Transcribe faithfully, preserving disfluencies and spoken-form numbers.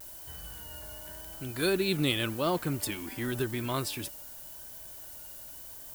Good evening and welcome to Here There Be Monsters